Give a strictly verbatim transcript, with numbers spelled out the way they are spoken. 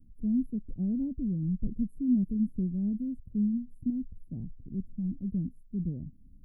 James looked all about the room, but could see nothing save Roger's clean smock frock, which hung against the door.